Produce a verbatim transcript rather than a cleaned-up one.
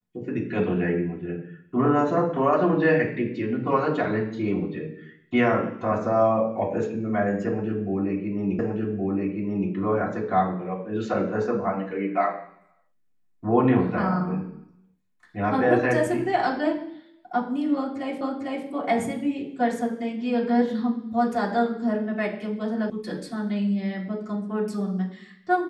तो फिर दिक्कत हो जाएगी मुझे। थोड़ा सा थोड़ा सा मुझे हेक्टिक चाहिए, मुझे थोड़ा सा चैलेंज चाहिए मुझे, कि हाँ थोड़ा सा ऑफिस में मैनेजर से मुझे बोले कि नहीं निकलो यहाँ से, काम करो अपने जो सर्कल से बाहर निकल के काम। वो नहीं होता यहाँ पे। हाँ, यहाँ पे हम लोग ऐसा है जैसे कि पता है, अगर अपनी वर्क लाइफ वर्क लाइफ को ऐसे भी कर सकते हैं कि अगर हम बहुत ज्यादा घर में बैठ के हमको ऐसा लगा कुछ अच्छा नहीं है, बहुत कंफर्ट जोन में, तो हम